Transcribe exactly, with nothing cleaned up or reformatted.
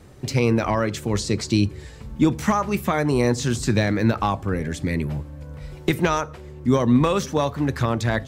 maintain the R H four sixty, you'll probably find the answers to them in the operator's manual. If not, you are most welcome to contact